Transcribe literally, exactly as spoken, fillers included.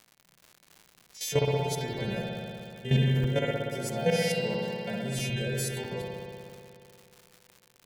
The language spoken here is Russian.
В чем стоит понятно? Или когда ты знаешь, что они тебя используют.